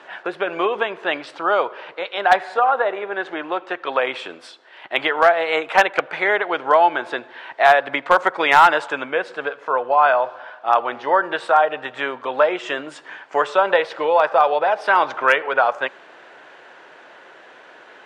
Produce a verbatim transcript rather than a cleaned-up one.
who's been moving things through. And I saw that even as we looked at Galatians and get right, and kind of compared it with Romans. And uh, to be perfectly honest, in the midst of it for a while, uh, when Jordan decided to do Galatians for Sunday school, I thought, well, that sounds great without thinking.